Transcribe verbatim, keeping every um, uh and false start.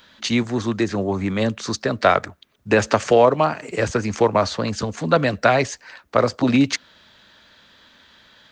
do desenvolvimento sustentável. Desta forma, essas informações são fundamentais para as políticas